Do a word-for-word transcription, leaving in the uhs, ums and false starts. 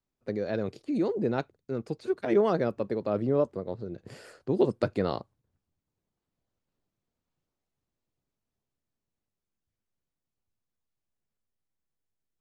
だけど、え、でも結局読んでな、途中から読まなくなったってことは微妙だったのかもしれない。どこだったっけな。